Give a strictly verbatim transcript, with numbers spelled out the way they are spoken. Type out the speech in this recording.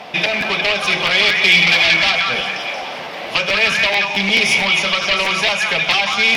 Dăm cu toții proiecte implementate. Vă doresc ca optimismul să vă călăuzească pașii